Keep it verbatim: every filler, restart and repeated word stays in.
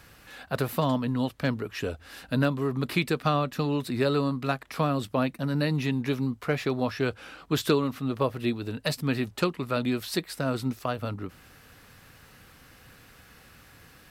At a farm in North Pembrokeshire, a number of Makita power tools, a yellow and black trials bike and an engine-driven pressure washer were stolen from the property with an estimated total value of six thousand five hundred pounds.